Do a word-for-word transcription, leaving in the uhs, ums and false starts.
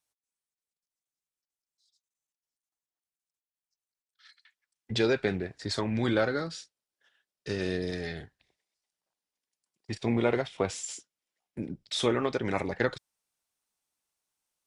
Yo depende, si son muy largas, eh, si son muy largas, pues mm, suelo no terminarla. Creo que